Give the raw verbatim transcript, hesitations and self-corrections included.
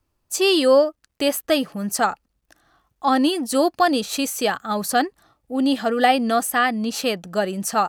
छिः यो त्यस्तै हुन्छ। अनि जो पनि शिष्य आउँछन्, उनीहरूलाई नसा निषेध गरिन्छ।